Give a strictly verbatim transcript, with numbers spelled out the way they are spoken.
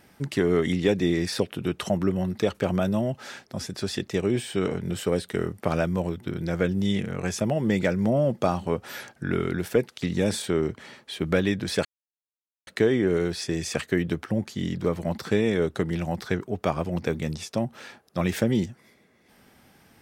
qu'il y a des sortes de tremblements de terre permanents dans cette société russe, ne serait-ce que par la mort de Navalny récemment, mais également par le, le fait qu'il y a ce, ce balai de cercueils, ces cercueils de plomb qui doivent rentrer, comme ils rentraient auparavant en Afghanistan, dans les familles.